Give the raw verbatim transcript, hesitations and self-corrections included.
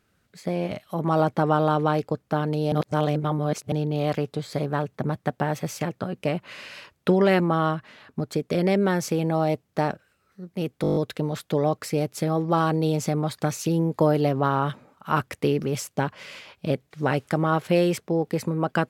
Se omalla tavallaan vaikuttaa niin, että niin eritys ei välttämättä pääse sieltä oikein tulemaan, mutta sitten enemmän siinä on, että niitä tutkimustuloksia, että se on vaan niin semmoista sinkoilevaa, aktiivista, että vaikka mä oon Facebookissa, mutta mä